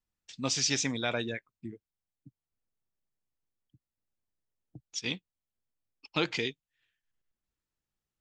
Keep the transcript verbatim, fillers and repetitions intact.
No sé si es similar allá contigo. ¿Sí? Ok.